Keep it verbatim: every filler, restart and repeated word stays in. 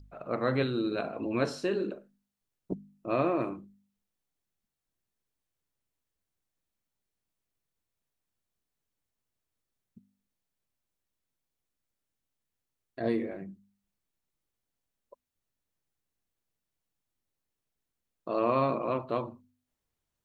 الراجل ممثل. اه. ايوه ايوه. اه اه طبعا.